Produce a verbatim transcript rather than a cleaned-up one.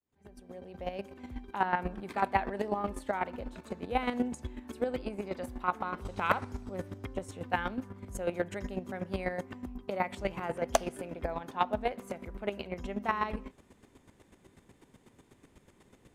It's really big. Um, you've got that really long straw to get you to the end. It's really easy to just pop off the top with just your thumb. So you're drinking from here. It actually has a casing to go on top of it. So if you're putting it in your gym bag,